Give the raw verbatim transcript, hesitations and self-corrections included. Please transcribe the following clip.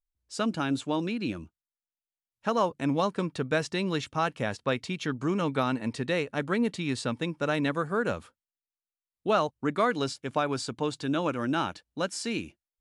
sometimes well medium. Hello and welcome to Best English Podcast by teacher Bruno Gon, and today I bring it to you something that I never heard of. Well, regardless if I was supposed to know it or not, let's see.